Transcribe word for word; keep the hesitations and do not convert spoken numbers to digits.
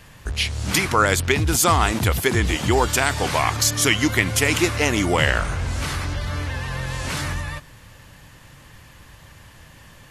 Deeper has been designed to fit into your tackle box so you can take it anywhere.